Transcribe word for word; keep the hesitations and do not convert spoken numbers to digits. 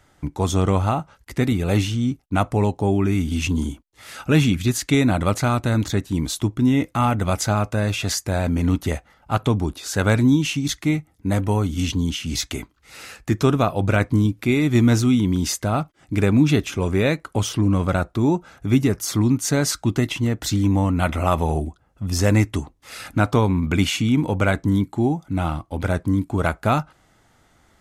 kozoroha, který leží na polokouli jižní. Leží vždycky na dvacátém třetím stupni a dvacáté šesté minutě, a to buď severní šířky nebo jižní šířky. Tyto dva obratníky vymezují místa, kde může člověk o slunovratu vidět slunce skutečně přímo nad hlavou, v zenitu. Na tom bližším obratníku, na obratníku raka,